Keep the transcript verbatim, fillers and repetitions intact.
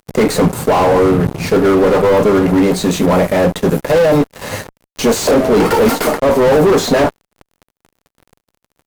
take some flour, sugar, whatever other ingredients is you want to add to the pan. Just simply place the cover over, snap